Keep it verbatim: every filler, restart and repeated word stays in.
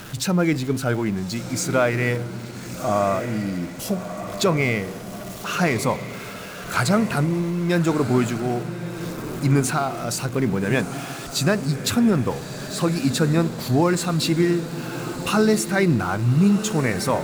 비참하게 지금 살고 있는지 이스라엘의 어, 이 폭정의 하에서 가장 단면적으로 보여주고 있는 사, 사건이 뭐냐면 지난 이천 년도 서기 이천 년 구월 삼십일 팔레스타인 난민촌에서